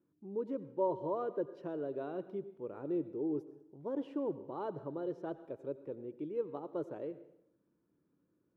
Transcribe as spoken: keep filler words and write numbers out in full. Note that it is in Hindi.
मुझे बहुत अच्छा लगा कि पुराने दोस्त वर्षों बाद हमारे साथ कसरत करने के लिए वापस आए।